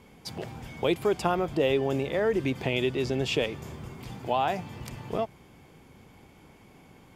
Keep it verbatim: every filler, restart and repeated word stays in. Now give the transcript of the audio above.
Wait for a time of day when the area to be painted is in the shade. Why? Well,